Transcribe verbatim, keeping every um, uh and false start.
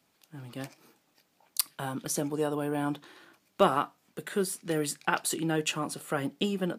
There we go. Um, assemble the other way around. But because there is absolutely no chance of fraying, even